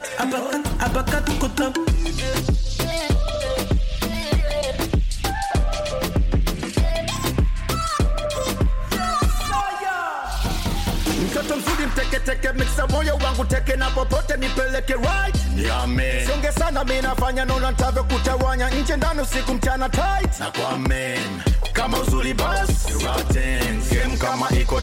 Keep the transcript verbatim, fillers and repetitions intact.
Abacat, abacat, kutam. Mtoto mzuri mteke teke mixa moyo wangu teke na popote nipeleke right. Yeah man. Songe sana mimi nafanya naona nitavyo kutawanya nje ndani usiku mchana tight. Na kwa men kama uzuri boss, rotten game kama iko